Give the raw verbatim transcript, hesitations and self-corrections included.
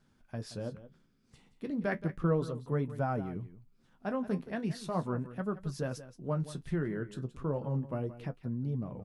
I said. Getting back to pearls of great value, I don't think any sovereign ever possessed one superior to the pearl owned by Captain Nemo.